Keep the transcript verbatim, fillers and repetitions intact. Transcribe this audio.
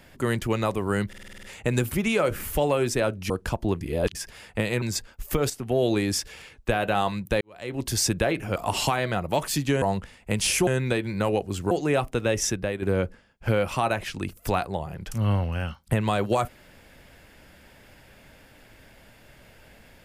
Go into another room, and the video follows our for a couple of years. And first of all is that um, they were able to sedate her, a high amount of oxygen, wrong, and shortly they didn't know what was wrong. Shortly after they sedated her, her heart actually flatlined. Oh, wow. And my wife